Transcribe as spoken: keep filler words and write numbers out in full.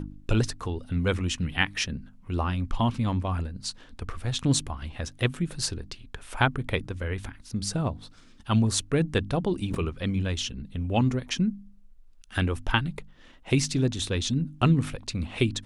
political and revolutionary action relying partly on violence, the professional spy has every facility to fabricate the very facts themselves and will spread the double evil of emulation in one direction and of panic, hasty legislation, unreflecting hate